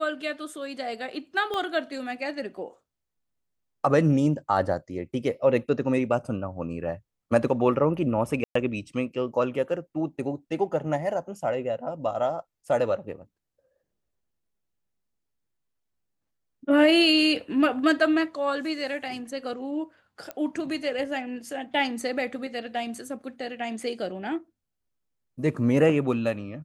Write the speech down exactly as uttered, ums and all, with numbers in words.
Call किया तो सो ही जाएगा। इतना बोर करती हूँ मैं क्या तेरे को? अबे नींद आ जाती है, ठीक है, और एक तो तेरे को मेरी बात सुनना हो नहीं रहा है। मैं तेरे को बोल रहा हूँ कि नौ से ग्यारह के बीच में कॉल किया कर तू। तेरे को तेरे को करना है रात में साढ़े ग्यारह बारह साढ़े बारह के बाद। भाई म- मतलब मैं कॉल भी तेरे टाइम से करूँ, ख- उठूं भी तेरे टाइम से, बैठूं भी तेरे टाइम से, सब कुछ तेरे टाइम से ही करूँ ना? देख मेरा ये बोलना नहीं है